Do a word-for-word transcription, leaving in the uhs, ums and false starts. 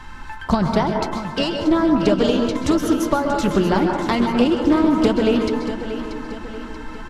Contact eight nine eight eight two six five nine nine and eight nine eight eight